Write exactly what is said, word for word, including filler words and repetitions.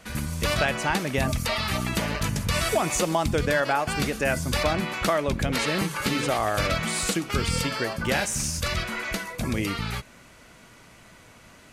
It's that time again. Once a month or thereabouts, we get to have some fun. Carlo comes in. He's our super secret guest. And we